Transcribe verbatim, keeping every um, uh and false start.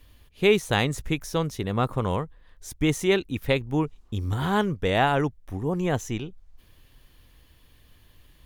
সেই science fiction চিনেমাখনৰ special ইফেক্টবোৰ ইমান বেয়া আৰু পুৰণি আছিল।